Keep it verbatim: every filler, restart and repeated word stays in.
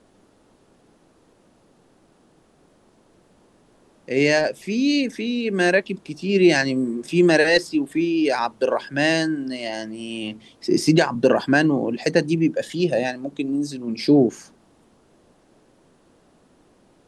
هي في في مراكب كتير يعني، في مراسي وفي عبد الرحمن يعني، سيدي عبد الرحمن والحتت دي بيبقى فيها يعني، ممكن ننزل ونشوف.